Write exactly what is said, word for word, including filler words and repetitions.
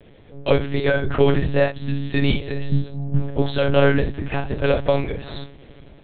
Ophiocordyceps diseases, also known as the caterpillar fungus.